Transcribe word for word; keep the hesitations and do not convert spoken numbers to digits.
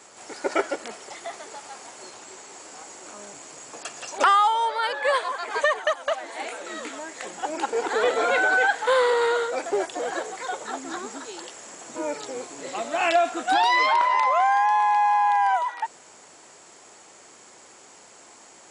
Oh my god! All right, Uncle Tony!